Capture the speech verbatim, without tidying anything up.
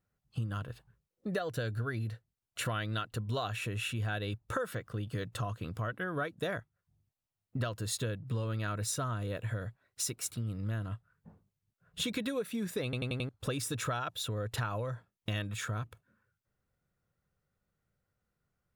He nodded. Delta agreed, trying not to blush as she had a perfectly good talking partner right there. Delta stood, blowing out a sigh at her sixteen mana. She could do a few things, place the traps or a tower and a trap.